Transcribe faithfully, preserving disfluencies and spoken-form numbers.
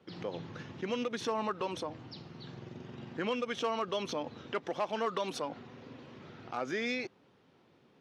হিমন্ত বিশ্ব শৰ্মাৰ দম চাওঁ হিমন্ত বিশ্ব শৰ্মাৰ দম চাওঁ তেওঁ প্ৰশাসনৰ দম চাওঁ আজি